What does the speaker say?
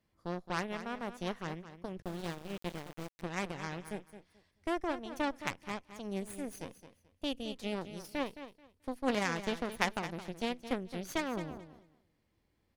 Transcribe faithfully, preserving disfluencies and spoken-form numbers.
和华人妈妈洁涵共同养育着两个可爱的儿子。哥哥名叫凯凯，今年四岁，弟弟只有一岁。夫妇俩接受采访的时间正值下午。